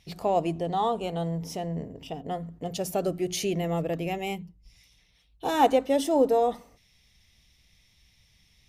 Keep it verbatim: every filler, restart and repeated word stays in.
il Covid, no? Che non, si è- cioè, non- non c'è stato più cinema praticamente. Ah, ti è piaciuto?